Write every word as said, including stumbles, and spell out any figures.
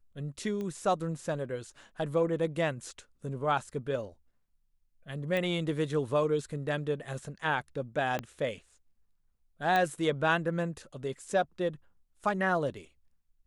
and two Southern senators had voted against the Nebraska bill, and many individual voters condemned it as an act of bad faith, as the abandonment of the accepted finality